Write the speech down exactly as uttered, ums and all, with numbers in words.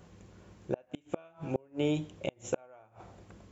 Latifah, Murni and Sarah.